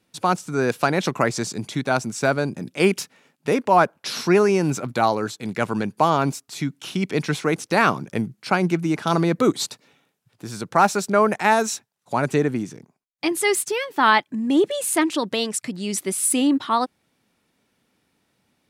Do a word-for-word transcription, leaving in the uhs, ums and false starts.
response to the financial crisis in two thousand seven and eight, they bought trillions of dollars in government bonds to keep interest rates down and try and give the economy a boost. This is a process known as quantitative easing. And so Stan thought maybe central banks could use the same policy